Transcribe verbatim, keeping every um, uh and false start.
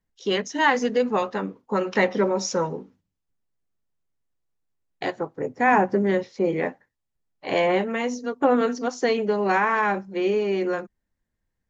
quinhentos reais e de volta quando tá em promoção. É complicado, minha filha. É, mas pelo menos você indo lá, ver,